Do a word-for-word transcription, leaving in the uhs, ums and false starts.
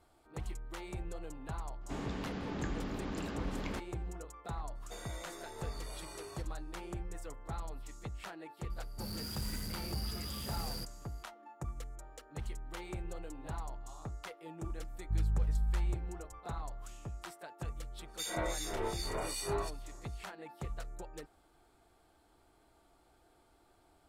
Make it rain on them now. All about. It's that type of chicken, yeah, my name is around. If you're trying to get that problem, just aim, just shout. Make it rain on them now. Getting all them figures, what is fame all about? It's that dirty chicken, yeah, my name is around. If you're trying to get that guap, then